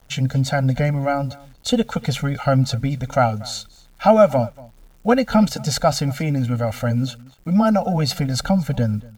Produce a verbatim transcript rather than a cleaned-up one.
can turn the game around to the quickest route home to beat the crowds. However, when it comes to discussing feelings with our friends, we might not always feel as confident,